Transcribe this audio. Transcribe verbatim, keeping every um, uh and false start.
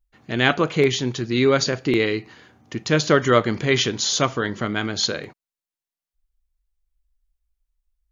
an application to the U S F D A to test our drug in patients suffering from M S A.